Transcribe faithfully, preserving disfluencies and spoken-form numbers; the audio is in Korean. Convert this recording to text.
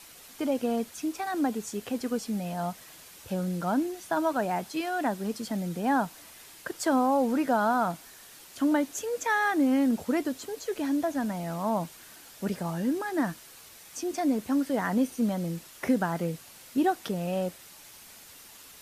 들에게 칭찬 한마디씩 해주고 싶네요. 배운 건 써먹어야죠 라고 해주셨는데요. 그쵸, 우리가 정말 칭찬은 고래도 춤추게 한다잖아요. 우리가 얼마나 칭찬을 평소에 안 했으면 그 말을 이렇게